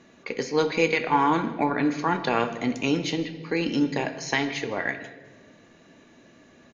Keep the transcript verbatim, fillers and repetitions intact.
is located on or in front of an ancient pre-Inca sanctuary.